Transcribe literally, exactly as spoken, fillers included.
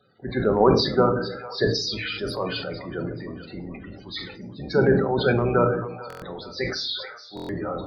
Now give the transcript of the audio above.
Mitte der neunziger setzt sich Stefan Steig wieder mit den Themen Physik im Internet auseinander. zweitausendsechs wurde ja